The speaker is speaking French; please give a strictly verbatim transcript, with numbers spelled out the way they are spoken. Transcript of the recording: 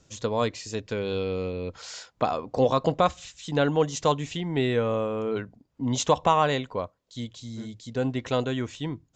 justement avec cette euh, pas, qu'on raconte pas finalement l'histoire du film, mais euh, une histoire parallèle quoi, qui qui, mm. qui donne des clins d'œil au film.